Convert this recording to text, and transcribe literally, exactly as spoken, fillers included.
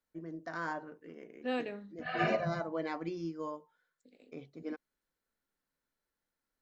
alimentar, eh, claro. que les pudiera dar buen abrigo, sí. este, que no